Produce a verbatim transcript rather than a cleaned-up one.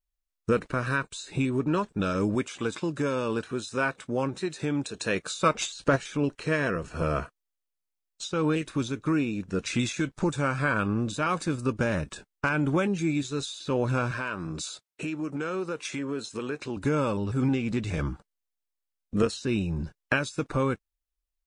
That perhaps he would not know which little girl it was that wanted him to take such special care of her. So it was agreed that she should put her hands out of the bed, and when Jesus saw her hands, he would know that she was the little girl who needed him. The scene, as the poet